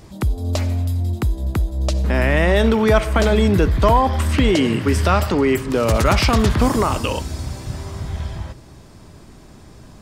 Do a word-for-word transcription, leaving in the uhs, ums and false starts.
And we are finally in the top three. We start with the Russian Tornado.